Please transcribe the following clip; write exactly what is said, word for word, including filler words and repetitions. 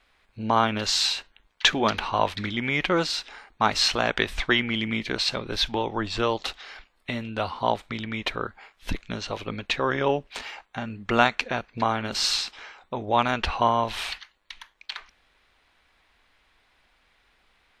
minus two and a half millimeters. My slab is three millimeters, so this will result in the half millimeter thickness of the material. And black at minus one and a half.